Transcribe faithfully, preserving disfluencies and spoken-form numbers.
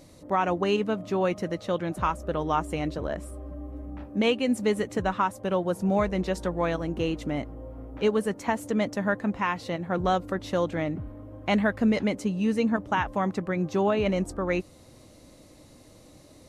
brought a wave of joy to the Children's Hospital Los Angeles. Meghan's visit to the hospital was more than just a royal engagement. It was a testament to her compassion, her love for children, and her commitment to using her platform to bring joy and inspiration.